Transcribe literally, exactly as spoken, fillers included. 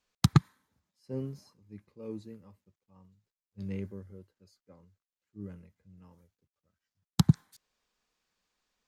Since the closing of the plant, the neighborhood has gone through an economic depression.